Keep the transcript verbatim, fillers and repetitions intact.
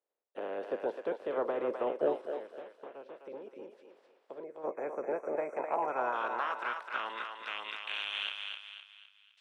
Uh, er zit een stukje waarbij hij het wel ongeveer zegt, maar daar zegt hij niet iets. Of in ieder geval heeft dat net een beetje een andere nadruk aan dan...